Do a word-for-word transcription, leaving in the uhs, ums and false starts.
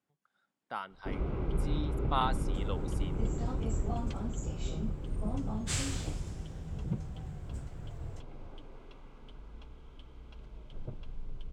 但係唔知巴士路線。